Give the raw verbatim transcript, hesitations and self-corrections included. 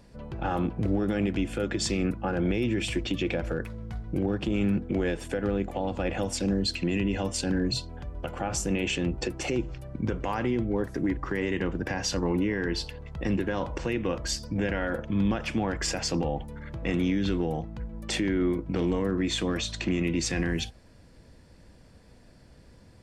um, we're going to be focusing on a major strategic effort, working with federally qualified health centers, community health centers across the nation to take the body of work that we've created over the past several years and develop playbooks that are much more accessible and usable to the lower resourced community centers.